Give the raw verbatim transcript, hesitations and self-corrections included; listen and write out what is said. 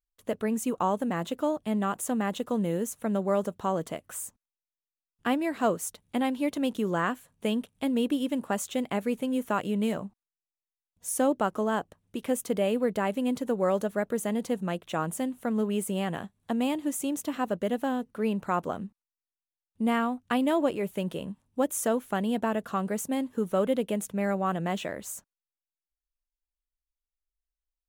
that brings you all the magical and not so magical news from the world of politics. I'm your host, and I'm here to make you laugh, think, and maybe even question everything you thought you knew. So buckle up, because today we're diving into the world of Representative Mike Johnson from Louisiana, a man who seems to have a bit of a green problem. Now, I know what you're thinking. What's so funny about a congressman who voted against marijuana measures?